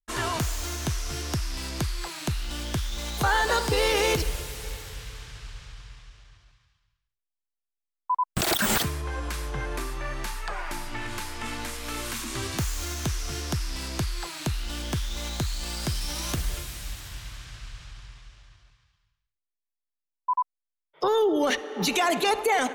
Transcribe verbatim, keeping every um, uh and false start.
Ooh, you gotta get down.